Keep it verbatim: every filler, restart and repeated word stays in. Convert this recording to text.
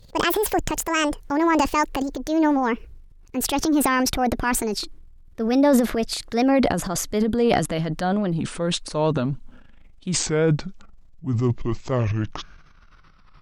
But as his foot touched the land, Onawandah felt that he could do no more, and stretching his arms toward the parsonage, the windows of which glimmered as hospitably as they had done when he first saw them, he said with a pathetic